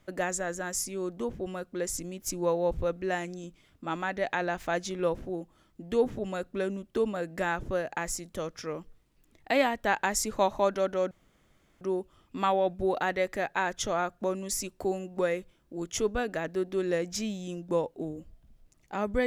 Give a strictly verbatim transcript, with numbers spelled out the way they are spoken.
Gazaza siwo do ƒome kple simitiwɔwɔ ƒe blaenyi mama ɖe alafadzilɔƒo do ƒome kple nutomegã ƒe asitɔtrɔ. Eya ta asixɔxɔɖɔɖɔ ɖo mawɔbo aɖeke atsɔ akpɔ nu si kom gbɔe wòtso be gadodo le edzi yim gbɔ o.